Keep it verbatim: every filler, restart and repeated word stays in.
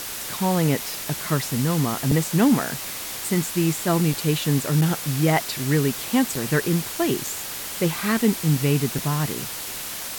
calling it a carcinoma a misnomer, since these cell mutations are not yet really cancer. They're in place. They haven't invaded the body.